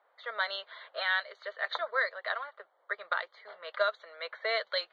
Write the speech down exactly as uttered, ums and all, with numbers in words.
extra money, and it's just extra work. Like, I don't have to freaking buy two makeups and mix it. Like,